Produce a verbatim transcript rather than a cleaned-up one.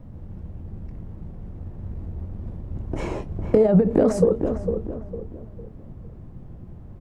Et il n'y avait personne.